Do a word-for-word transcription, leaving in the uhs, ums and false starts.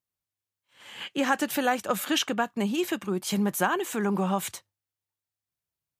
Ihr hattet vielleicht auf frisch gebackene Hefebrötchen mit Sahnefüllung gehofft.